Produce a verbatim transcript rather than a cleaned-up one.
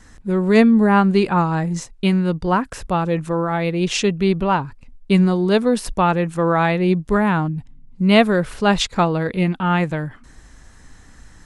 The rim round the eyes in the black-spotted variety should be black, in the liver-spotted variety brown, never flesh color in either.